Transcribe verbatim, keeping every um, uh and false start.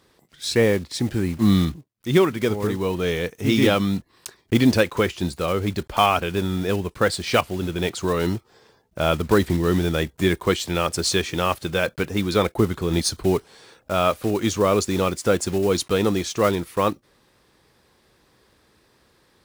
sad sympathy. Mm. He held it together pretty well there. He, he um he didn't take questions though. He departed, and all the press shuffled into the next room, uh, the briefing room, and then they did a question and answer session after that. But he was unequivocal in his support uh, for Israel, as the United States have always been on the Australian front.